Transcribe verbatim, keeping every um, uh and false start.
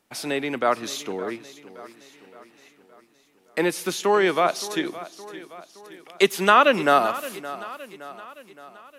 fascinating about his story? And it's the story of us, too. It's not enough